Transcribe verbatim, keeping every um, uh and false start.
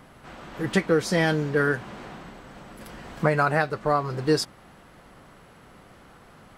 particular sander may not have the problem in the disc.